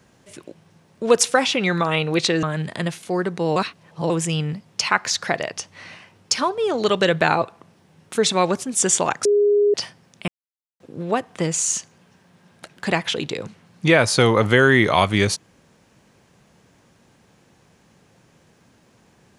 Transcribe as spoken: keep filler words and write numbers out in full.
what's fresh in your mind, which is on an affordable housing tax credit. Tell me a little bit about, first of all, what's in Sisolak's and what this could actually do. Yeah, so a very obvious